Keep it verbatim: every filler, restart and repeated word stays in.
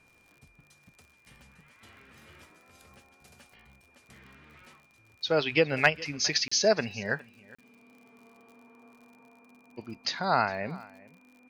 So as we get into nineteen sixty-seven here, it'll be time